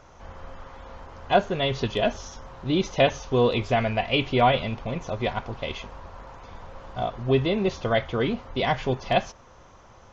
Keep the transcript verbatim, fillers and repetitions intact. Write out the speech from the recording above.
As the name suggests, these tests will examine the A P I endpoints of your application. Uh, within this directory, the actual tests